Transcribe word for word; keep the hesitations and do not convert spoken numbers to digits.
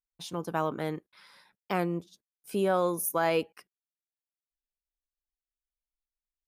professional development and feels like